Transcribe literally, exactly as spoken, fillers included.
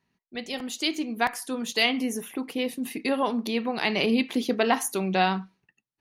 Mit ihrem stetigen Wachstum stellen diese Flughäfen für ihre Umgebung eine erhebliche Belastung dar.